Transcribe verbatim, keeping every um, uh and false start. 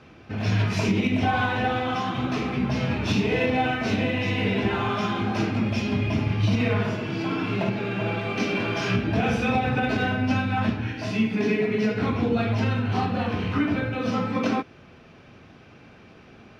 Today be a couple like none other.